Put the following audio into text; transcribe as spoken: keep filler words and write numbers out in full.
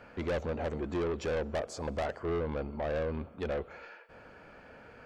the government having to deal with general butts in the back room and my own, you know,